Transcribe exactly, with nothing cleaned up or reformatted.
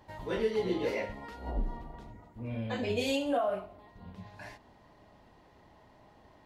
Ủa gì gì gì vậy? Ừ. Anh bị điên rồi.